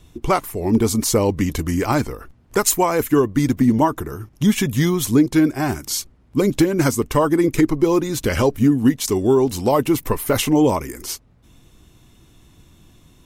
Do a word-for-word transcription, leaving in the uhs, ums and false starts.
Platform doesn't sell B two B either. That's why if you're a B two B marketer, you should use LinkedIn ads. LinkedIn has the targeting capabilities to help you reach the world's largest professional audience.